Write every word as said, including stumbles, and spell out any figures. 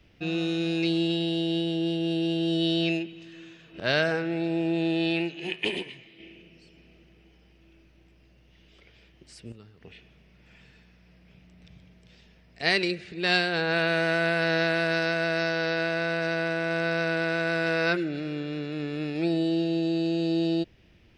آمين. بسم الله الرحمن ألف لام